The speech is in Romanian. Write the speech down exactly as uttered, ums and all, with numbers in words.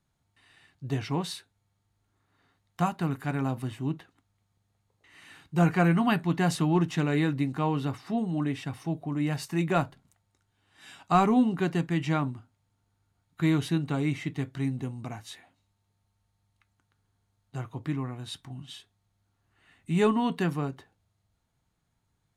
De jos, tatăl care l-a văzut, dar care nu mai putea să urce la el din cauza fumului și a focului, i-a strigat: aruncă-te pe geam, că eu sunt aici și te prind în brațe. Dar copilul a răspuns: eu nu te văd.